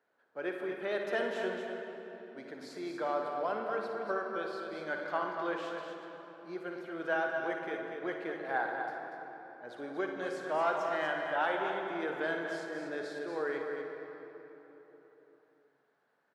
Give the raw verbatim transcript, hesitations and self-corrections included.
But if we pay attention, we can see God's wondrous purpose being accomplished even through that wicked, wicked act. As we witness God's hand guiding the events in this story,